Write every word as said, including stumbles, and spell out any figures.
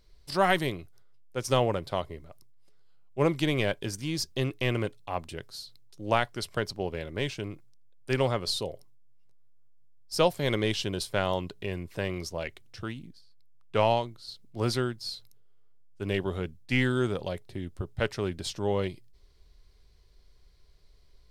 driving. That's not what I'm talking about. What I'm getting at is these inanimate objects lack this principle of animation. They don't have a soul. Self-animation is found in things like trees, dogs, lizards, the neighborhood deer that like to perpetually destroy